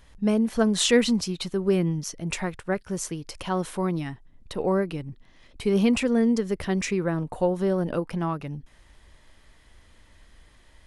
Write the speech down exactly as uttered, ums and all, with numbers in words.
Men flung certainty to the winds and trekked recklessly to California, to Oregon, to the hinterland of the country round Colville and Okanagan.